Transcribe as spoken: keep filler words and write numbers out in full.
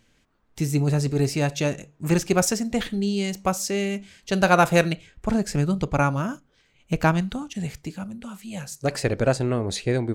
της δημόσιας υπηρεσίας και βρίσκει πας σε συντεχνίες, πας σε... και αν τα καταφέρνει. Πρόσεξε με το πράγμα, έκαμε το και δεχτήκαμε το αβίαστα. Εντάξει ρε, πέρασε νόμιμο σχέδιο που